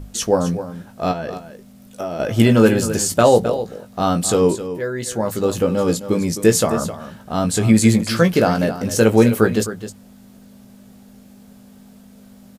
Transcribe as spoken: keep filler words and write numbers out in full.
swarm. Uh, uh, he didn't know that it was dispellable. Um, so Fairy Swarm, for those who don't know, is Bumi's disarm. Um, so he was using Trinket on it instead of waiting for a dis